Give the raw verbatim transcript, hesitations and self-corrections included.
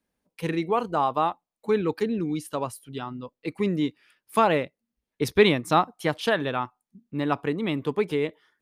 che riguardava quello che lui stava studiando e quindi fare esperienza ti accelera nell'apprendimento poiché